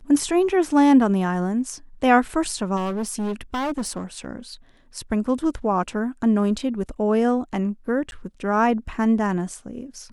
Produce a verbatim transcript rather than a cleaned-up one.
When strangers land on the islands, they are first of all received by the sorcerers, sprinkled with water, anointed with oil, and girt with dried pandanus leaves.